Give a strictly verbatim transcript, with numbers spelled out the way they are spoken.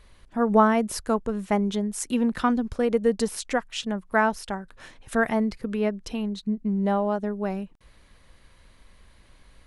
Her wide scope of vengeance even contemplated the destruction of Graustark if her end could be obtained no other way.